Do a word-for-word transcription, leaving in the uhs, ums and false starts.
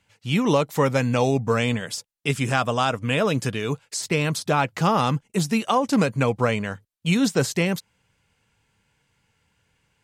You look for the no-brainers. If you have a lot of mailing to do, Stamps dot com is the ultimate no-brainer. Use the Stamps